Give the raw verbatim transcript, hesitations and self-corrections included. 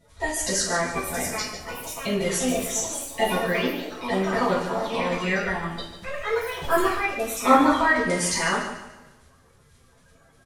Best describe the plant. In this case, evergreen and colorful all year round. On the hardness tab. On the hardness tab.